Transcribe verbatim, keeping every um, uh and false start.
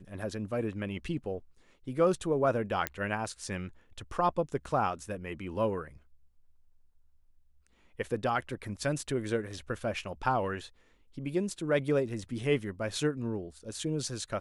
and has invited many people, he goes to a weather doctor and asks him to prop up the clouds that may be lowering. If the doctor consents to exert his professional powers, he begins to regulate his behavior by certain rules as soon as his